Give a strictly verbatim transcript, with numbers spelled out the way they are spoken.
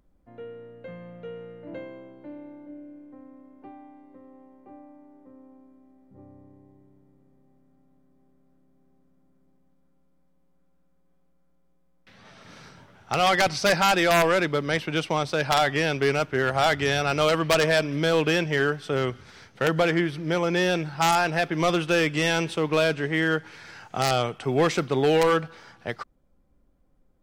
I know I got to say hi to you already, but it makes me just want to say hi again, being up here. Hi again. I know everybody hadn't milled in here, so for everybody who's milling in, hi and happy Mother's Day again. So glad you're here uh, to worship the Lord at